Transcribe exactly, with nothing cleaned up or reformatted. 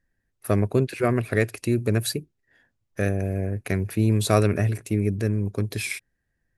فما كنتش بعمل حاجات كتير بنفسي. آه كان في مساعدة من أهلي كتير جدا، ما كنتش